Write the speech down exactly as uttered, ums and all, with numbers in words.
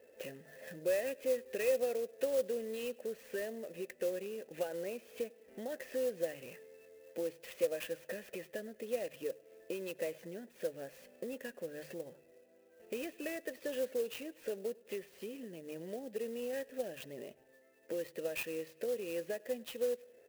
Беаті, Тревору, Тоду, Нику, Сэм, Виктории, Ванессе, Максу и Заре. Пусть все ваши сказки станут явью, и не коснется вас никакое зло. Если это все же случится, будьте сильными, мудрыми и отважными. Пусть ваши истории заканчивают